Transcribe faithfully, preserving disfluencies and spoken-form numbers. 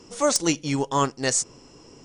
Firstly, you aren't necessarily